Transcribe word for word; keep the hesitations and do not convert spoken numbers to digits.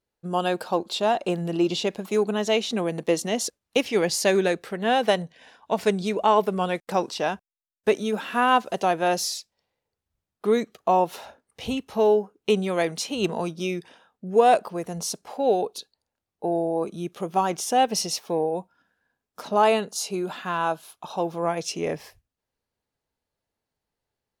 monoculture in the leadership of the organisation or in the business. If you're a solopreneur, then often you are the monoculture, but you have a diverse group of people in your own team, or you work with and support, or you provide services for clients who have a whole variety of